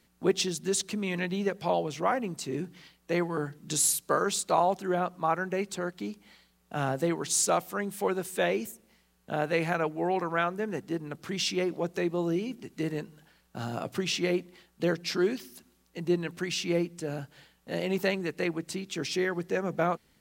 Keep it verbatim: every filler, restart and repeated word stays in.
which is this community that Paul was writing to. They were dispersed all throughout modern-day Turkey. Uh, they were suffering for the faith. Uh, they had a world around them that didn't appreciate what they believed. It didn't uh, appreciate their truth. It didn't appreciate uh, anything that they would teach or share with them about